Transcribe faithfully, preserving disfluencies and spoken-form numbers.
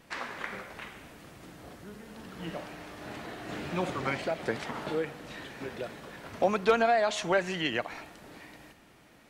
Non, je peux mettre ça peut-être. Oui, je peux mettre là. On me donnerait à choisir